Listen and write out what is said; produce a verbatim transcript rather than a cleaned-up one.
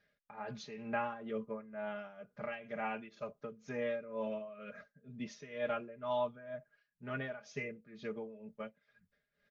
a gennaio con eh, tre gradi sotto zero, eh, di sera alle nove, non era semplice comunque.